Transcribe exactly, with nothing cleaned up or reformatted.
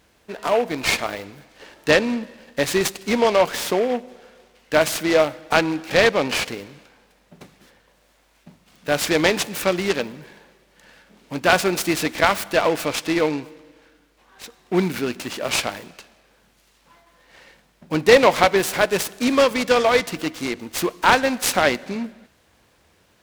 Augenschein. Denn es ist immer noch so, dass wir an Gräbern stehen, dass wir Menschen verlieren und dass uns diese Kraft der Auferstehung unwirklich erscheint. Und dennoch hat es, hat es immer wieder Leute gegeben, zu allen Zeiten,